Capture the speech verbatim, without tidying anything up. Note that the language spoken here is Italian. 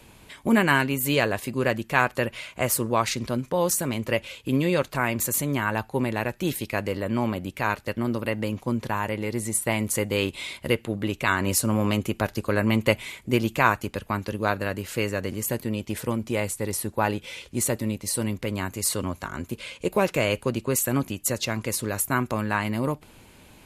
Un'analisi alla figura di Carter è sul Washington Post, mentre il New York Times segnala come la ratifica del nome di Carter non dovrebbe incontrare le resistenze dei repubblicani. Sono momenti particolarmente delicati per quanto riguarda la difesa degli Stati Uniti, fronti esteri sui quali gli Stati Uniti sono impegnati sono tanti. E qualche eco di questa notizia c'è anche sulla stampa online europea.